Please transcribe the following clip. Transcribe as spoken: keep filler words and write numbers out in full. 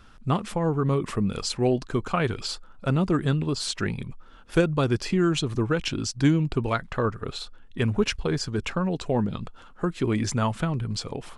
Not far remote from this rolled Cocytus, another endless stream, fed by the tears of the wretches doomed to black Tartarus, in which place of eternal torment Hercules now found himself.